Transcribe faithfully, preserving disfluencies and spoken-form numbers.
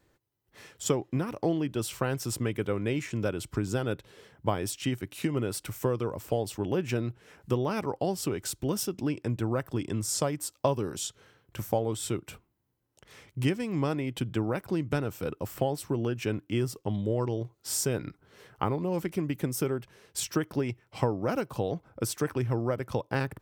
So not only does Francis make a donation that is presented by his chief ecumenist to further a false religion, the latter also explicitly and directly incites others to follow suit. Giving money to directly benefit a false religion is a mortal sin. I don't know if it can be considered strictly heretical, a strictly heretical act